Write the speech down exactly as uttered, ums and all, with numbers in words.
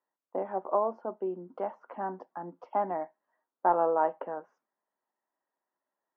There have also been descant and tenor balalaikas.